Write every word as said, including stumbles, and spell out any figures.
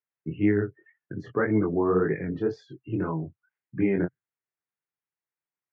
here and spreading the word and just, you know, being